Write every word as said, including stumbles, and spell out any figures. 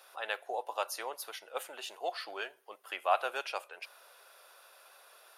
einer Kooperation zwischen öffentlichen Hochschulen und privater Wirtschaft entstanden.